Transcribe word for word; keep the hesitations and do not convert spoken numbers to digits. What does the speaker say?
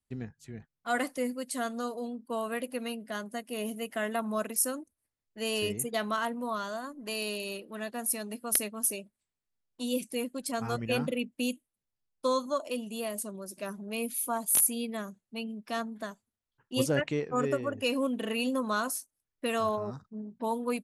Dime, sí ve. Ahora estoy escuchando un cover que me encanta, que es de Carla Morrison, de, Sí. se llama Almohada, de una canción de José José. Y estoy Ah, escuchando en mira. repeat todo el día esa música. Me fascina, me encanta. Y Vos es sabés tan que corto de. porque es un reel nomás, pero Ajá. pongo y